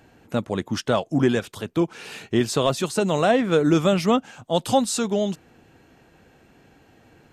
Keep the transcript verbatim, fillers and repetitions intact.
pour les couches tard ou les lèvres très tôt. Et il sera sur scène en live le vingt juin en trente secondes.